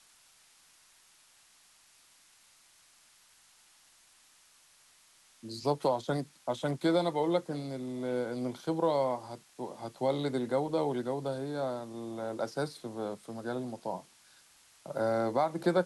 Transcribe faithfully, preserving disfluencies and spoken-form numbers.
بالضبط، وعشان عشان كده أنا باقول لك إن ال إن الخبرة هت هتولِّد الجودة، والجودة هي ال الأساس في ب في مجال المطاعم. آآ بعد كده